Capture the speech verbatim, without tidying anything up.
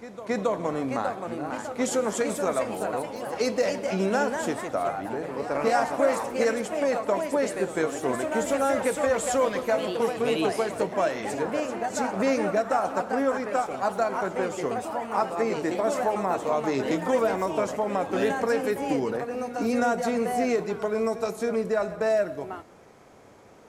che dormono in macchina, che sono senza lavoro, ed è inaccettabile che, a quest- che rispetto a queste persone, che sono anche persone che hanno costruito questo paese, si venga data priorità ad altre persone. Avete trasformato, avete, il governo ha trasformato le prefetture in agenzie di prenotazioni di albergo.